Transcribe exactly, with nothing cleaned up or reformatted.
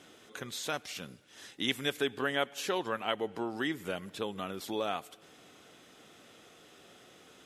conception. Even if they bring up children, I will bereave them till none is left.